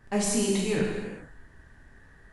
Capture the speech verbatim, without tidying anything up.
I see it here.